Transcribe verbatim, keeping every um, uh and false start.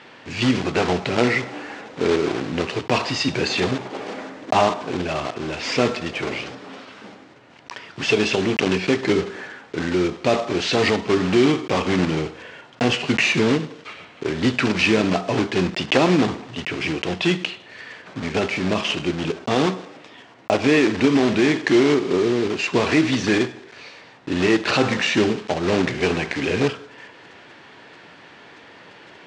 vivre davantage euh, notre participation à la, la Sainte Liturgie. Vous savez sans doute en effet que le pape Saint Jean-Paul deux, par une instruction Liturgiam Authenticam, liturgie authentique, du vingt-huit mars deux mille un, avait demandé que euh, soient révisées les traductions en langue vernaculaire